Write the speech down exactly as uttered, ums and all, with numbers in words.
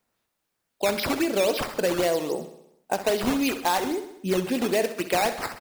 Quan sigui ros, traieu-lo, afegiu-hi all i el julivert picat